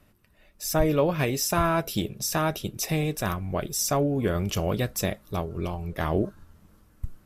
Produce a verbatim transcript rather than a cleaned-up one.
細佬喺沙田沙田車站圍收養左一隻流浪狗